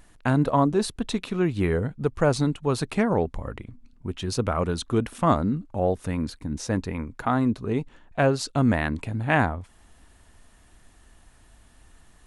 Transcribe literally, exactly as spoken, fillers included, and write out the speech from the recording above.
And on this particular year the present was a carol party, which is about as good fun, all things consenting kindly, as a man can have.